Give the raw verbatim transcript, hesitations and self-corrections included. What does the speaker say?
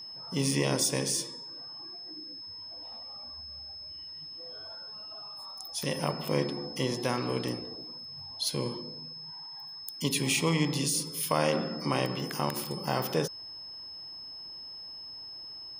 easy access. Say upload is downloading. So it will show you this file might be harmful. I have tested.